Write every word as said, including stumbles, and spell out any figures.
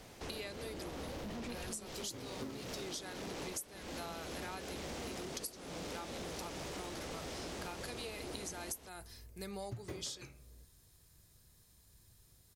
I jedno i drugo. E, zato što niti želim da pristajem da radim i da učestvujem u upravljanju takvog programa kakav je i zaista ne mogu više